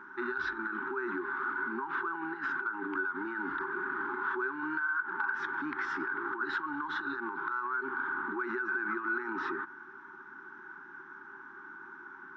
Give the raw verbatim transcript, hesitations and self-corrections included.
Ellas en el cuello. No fue un estrangulamiento, fue una asfixia. Por eso no se le notaban huellas de violencia.